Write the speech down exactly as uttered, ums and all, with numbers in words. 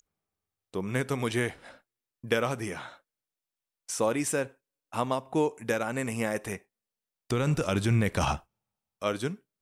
तुमने तो मुझे डरा दिया। सॉरी सर, हम आपको डराने नहीं आए थे। तुरंत अर्जुन ने कहा। अर्जुन?